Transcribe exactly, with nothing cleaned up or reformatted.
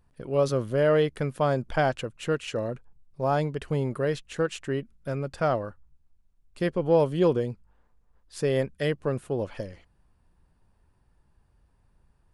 It was a very confined patch of churchyard, lying between Grace Church Street and the tower, capable of yielding, say, an apron full of hay.